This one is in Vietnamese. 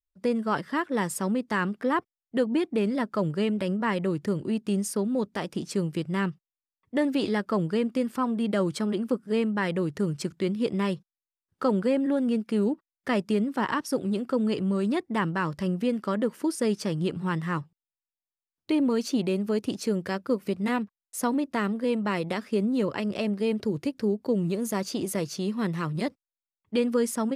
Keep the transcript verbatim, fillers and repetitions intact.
tên gọi khác là sáu mươi tám Club, được biết đến là cổng game đánh bài đổi thưởng uy tín số một tại thị trường Việt Nam. Đơn vị là cổng game tiên phong đi đầu trong lĩnh vực game bài đổi thưởng trực tuyến hiện nay. Cổng game luôn nghiên cứu, cải tiến và áp dụng những công nghệ mới nhất đảm bảo thành viên có được phút giây trải nghiệm hoàn hảo. Tuy mới chỉ đến với thị trường cá cược Việt Nam, sáu mươi tám game bài đã khiến nhiều anh em game thủ thích thú cùng những giá trị giải trí hoàn hảo nhất. Đến với sáu mươi